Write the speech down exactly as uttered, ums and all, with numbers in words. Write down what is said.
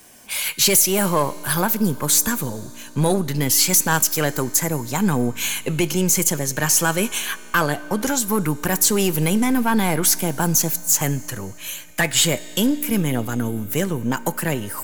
Že s jeho hlavní postavou, mou dnes šestnáctiletou dcerou Janou, bydlím sice ve Zbraslavi, ale od rozvodu pracuji v nejmenované ruské bance v centru, takže inkriminovanou vilu na okraji